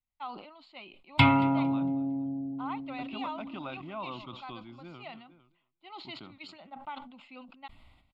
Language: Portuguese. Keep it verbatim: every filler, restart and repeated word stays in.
Real, eu não sei. Eu acreditei. Não é? Ah, então é Aquilo, real. aquilo é Eu real, fiquei é o que eu te estou a chocada com uma dizer. cena. Eu não sei O se quê? tu viste na parte do filme que na